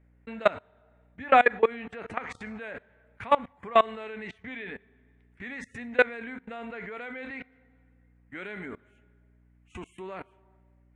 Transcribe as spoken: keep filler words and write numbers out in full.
bir ay boyunca Taksim'de kamp kuranların hiçbirini Filistin'de ve Lübnan'da göremedik, göremiyoruz. Sustular.